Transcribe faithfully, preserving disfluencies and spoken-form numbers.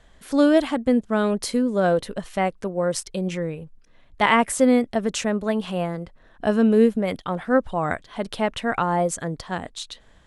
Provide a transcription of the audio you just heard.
Fluid had been thrown too low to effect the worst injury. The accident of a trembling hand, of a movement on her part, had kept her eyes untouched.